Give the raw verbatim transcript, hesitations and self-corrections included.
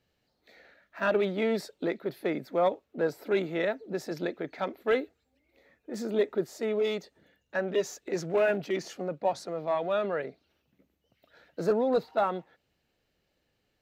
How do we use liquid feeds? Well, there's three here. This is liquid comfrey, this is liquid seaweed, and this is worm juice from the bottom of our wormery. As a rule of thumb,